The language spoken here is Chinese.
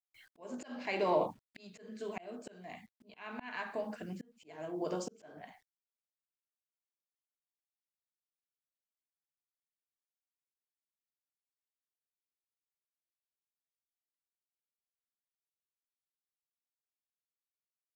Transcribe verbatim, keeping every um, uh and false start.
我是正牌的哦，比珍珠还要真哎！你阿妈阿公可能是假的，我都是真的。